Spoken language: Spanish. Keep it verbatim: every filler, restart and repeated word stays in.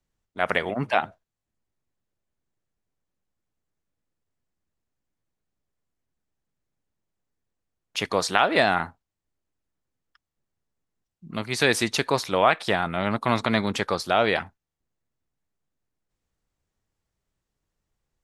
La pregunta. Checoslavia. No quiso decir Checoslovaquia. No, no conozco ningún Checoslavia.